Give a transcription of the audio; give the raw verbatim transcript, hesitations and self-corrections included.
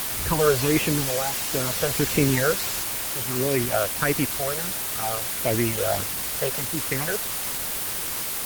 colorization in the last uh, ten, fifteen years. This is a really uh, typey pointer uh, by the uh, A K T standards.